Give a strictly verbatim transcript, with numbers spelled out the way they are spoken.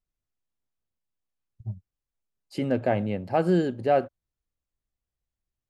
新的概念，它是比较